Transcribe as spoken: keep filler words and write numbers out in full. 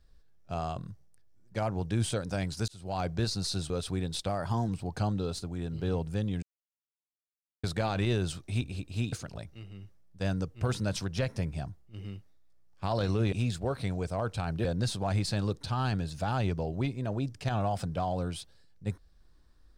Um, God will do certain things. This is why businesses with us we didn't start, homes will come to us that we didn't build, vineyards, because God is he he, he differently mm-hmm. than the person mm-hmm. that's rejecting him. Mm-hmm. Hallelujah. He's working with our time, and this is why he's saying, look, time is valuable. We you know we count it off in dollars.